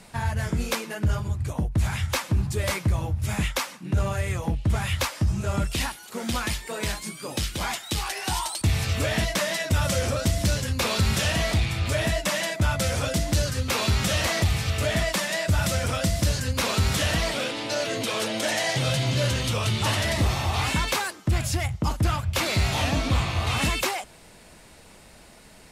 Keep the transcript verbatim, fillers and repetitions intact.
사랑이 난 너무 고파 되고파 너의 오빠 널 갖고 말 거야 두고 봐 왜 내 맘을 흔드는 건데 왜 내 맘을 흔드는 건데 왜 내 맘을 흔드는 건데 흔드는 건데 흔드는 건데 아빠 대체 어떻게